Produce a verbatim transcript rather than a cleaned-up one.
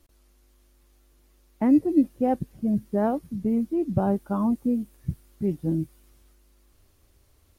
Anthony kept himself busy by counting pigeons.